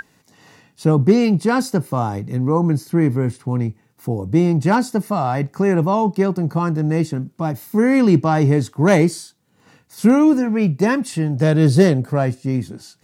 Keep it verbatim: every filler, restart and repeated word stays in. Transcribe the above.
So being justified in Romans three, verse twenty-four, being justified, cleared of all guilt and condemnation by freely by his grace through the redemption that is in Christ Jesus.